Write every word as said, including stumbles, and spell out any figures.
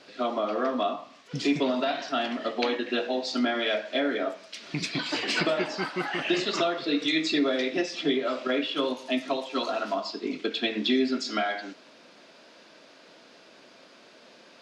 Homa aroma. People in that time avoided the whole Samaria area. But this was largely due to a history of racial and cultural animosity between Jews and Samaritans.